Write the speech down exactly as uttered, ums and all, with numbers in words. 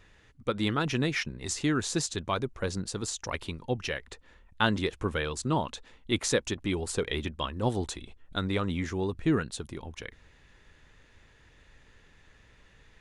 But the imagination is here assisted by the presence of a striking object, and yet prevails not, except it be also aided by novelty and the unusual appearance of the object.